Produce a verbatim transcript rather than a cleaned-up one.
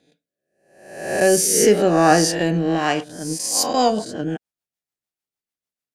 civilized, enlightened, awesome.